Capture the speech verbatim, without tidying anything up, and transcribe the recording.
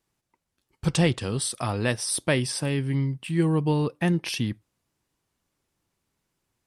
Potatoes are less space-saving, durable and cheap.